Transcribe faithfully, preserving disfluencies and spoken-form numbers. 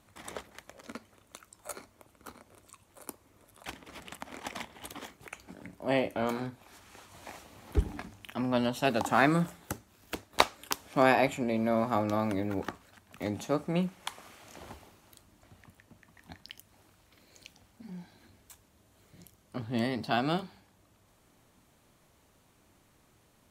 Wait, um, I'm gonna set a timer so I actually know how long it, it took me. Okay, timer.